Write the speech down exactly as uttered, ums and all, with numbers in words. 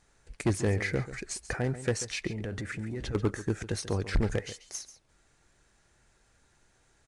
Gesellschaft ist kein feststehender definierter Begriff des deutschen Rechts.